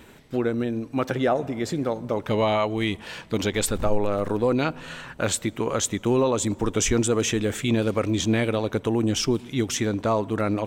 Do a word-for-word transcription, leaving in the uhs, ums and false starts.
purament material, diguéssim, del, del que va avui doncs, aquesta taula rodona. Es, titu, es titula Les importacions de vaixella fina de vernís negre a la Catalunya sud i occidental durant el